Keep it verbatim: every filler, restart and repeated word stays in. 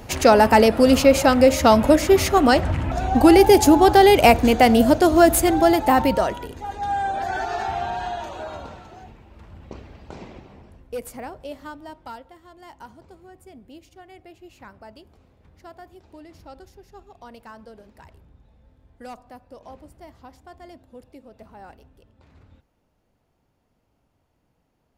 চলাকালে পুলিশের সঙ্গে সংঘর্ষের সময় গুলিতে যুবদলের এক নেতা নিহত হয়েছেন বলে দাবি দলটি। এছাড়াও এই হামলা পাল্টা হামলায় আহত হয়েছেন বিশ জনের বেশি সাংবাদিক, শতাধিক পুলিশ সদস্য সহ অনেক আন্দোলনকারী। রক্তাক্ত অবস্থায় হাসপাতালে ভর্তি হতে হয় অনেককে।